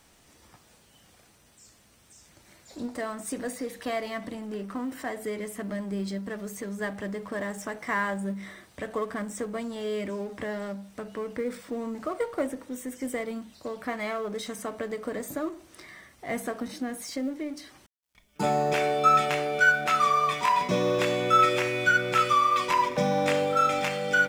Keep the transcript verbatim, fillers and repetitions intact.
Então, se vocês querem aprender como fazer essa bandeja para você usar para decorar a sua casa, para colocar no seu banheiro, ou para pôr perfume, qualquer coisa que vocês quiserem colocar nela ou deixar só para decoração, é só continuar assistindo o vídeo.